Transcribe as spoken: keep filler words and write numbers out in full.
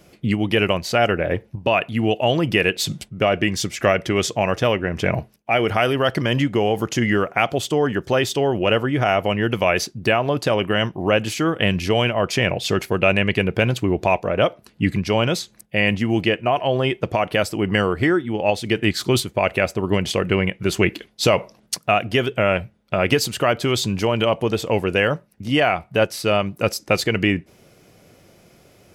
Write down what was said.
you will get it on Saturday, but you will only get it by being subscribed to us on our Telegram channel. I would highly recommend you go over to your Apple Store, your Play Store, whatever you have on your device, download Telegram, register, and join our channel. Search for Dynamic Independence. We will pop right up. You can join us, and you will get not only the podcast that we mirror here, you will also get the exclusive podcast that we're going to start doing this week. So uh, give uh, uh, get subscribed to us and join up with us over there. Yeah, that's um, that's that's going to be...